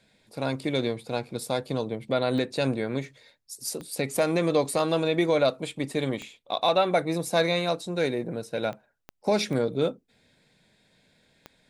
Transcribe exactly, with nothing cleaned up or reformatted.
Tranquilo diyormuş. Tranquilo sakin ol diyormuş. Ben halledeceğim diyormuş. S- seksende mi doksanda mı ne bir gol atmış bitirmiş. A- Adam bak bizim Sergen Yalçın da öyleydi mesela. Koşmuyordu.